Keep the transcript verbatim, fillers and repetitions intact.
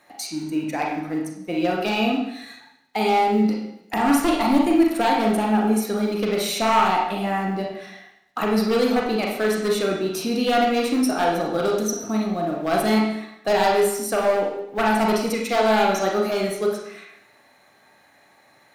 to the Dragon Prince video game. And I want to say anything with dragons, I'm at least willing to give a shot. And I was really hoping at first the show would be two D animation, so I was a little disappointed when it wasn't. But I was, so when I saw the teaser trailer, I was like, okay, this looks